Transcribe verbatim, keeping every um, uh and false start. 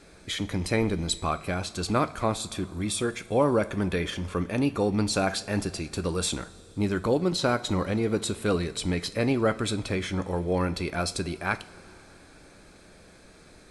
Information contained in this podcast does not constitute research or a recommendation from any Goldman Sachs entity to the listener. Neither Goldman Sachs nor any of its affiliates makes any representation or warranty as to the accuracy